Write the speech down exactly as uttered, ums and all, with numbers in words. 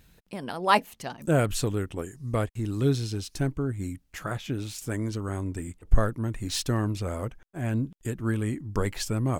in a lifetime. Absolutely. But he loses his temper. He trashes things around the apartment. He storms out, and it really breaks them up.